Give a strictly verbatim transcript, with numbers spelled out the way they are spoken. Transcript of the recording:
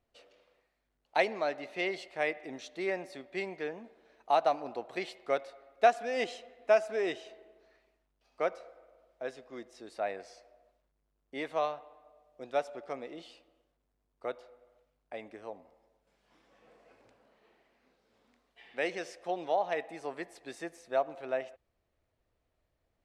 Einmal die Fähigkeit, im Stehen zu pinkeln. Adam unterbricht Gott. Das will ich, das will ich. Gott, also gut, so sei es. Eva, und was bekomme ich? Gott, ein Gehirn. Welches Korn Wahrheit dieser Witz besitzt, werden vielleicht